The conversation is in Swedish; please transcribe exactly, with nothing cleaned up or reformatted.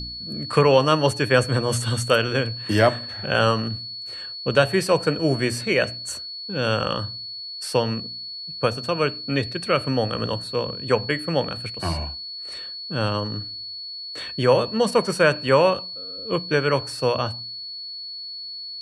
corona måste ju finnas med någonstans där, eller hur? Japp. Um, och där finns också en ovisshet uh, som på ett sätt har varit nyttigt tror jag för många, men också jobbig för många förstås. Ja. Um, jag måste också säga att jag upplever också att